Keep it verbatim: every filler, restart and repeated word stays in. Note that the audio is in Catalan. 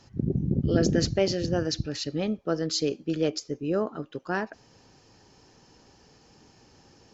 Les despeses de desplaçament poden ser bitllets d'avió, autocar.